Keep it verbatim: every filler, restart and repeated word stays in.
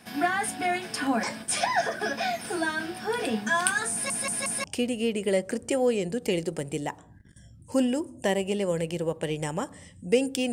Raspberry tart. Plum pudding. ಕಿಡಿಗೇಡಿಗಳ ಕೃತ್ಯವೋ ಎಂದು ತಿಳಿದು ಬಂದಿಲ್ಲ. ಹುಲ್ಲು ತರಗೆಲೆ ಒಣಗಿರುವ ಪರಿಣಾಮ ಬೆಂಕಿ